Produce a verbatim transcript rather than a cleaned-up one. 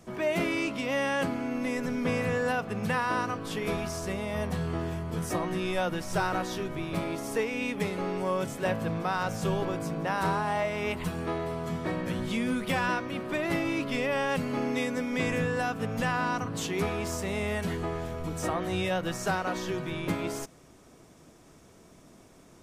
Begging in the middle of the night, I'm chasing what's on the other side. I should be saving what's left of my soul, but tonight you got me begging in the middle of the night. I'm chasing what's on the other side. I should be